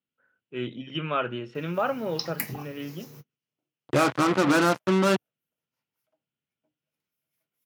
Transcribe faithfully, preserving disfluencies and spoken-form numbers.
Eee, ilgin var diye. Senin var mı o tarz filmlere ilgin? Ya kanka ben aslında